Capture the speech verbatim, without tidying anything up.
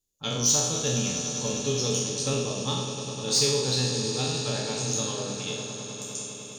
A Russafa tenia, com tots els ducs del Palmar, la seua caseta llogada per a casos de malaltia.